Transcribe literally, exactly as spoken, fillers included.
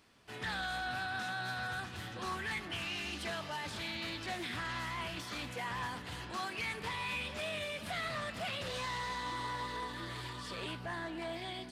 啊，无论你这话是真还是假，我愿陪你走天涯。谁把月